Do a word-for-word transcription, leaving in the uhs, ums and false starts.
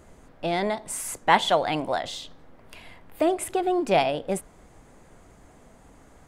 in Special English. Thanksgiving Day is